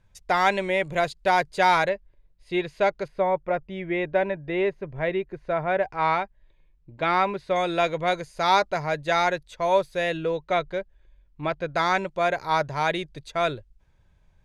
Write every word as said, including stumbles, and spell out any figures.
स्थानमे भ्रष्टाचार' शीर्षक सँ प्रतिवेदन देश भरिक शहर आ गाम सँ लगभग सात हजार छओ सए लोकक मतदान पर आधारित छल।